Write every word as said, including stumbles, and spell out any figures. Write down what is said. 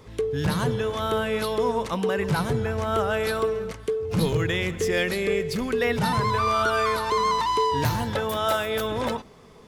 लाल आयो अमर लाल आयो, घोड़े चढ़े झूले लाल आयो, लाल आयो।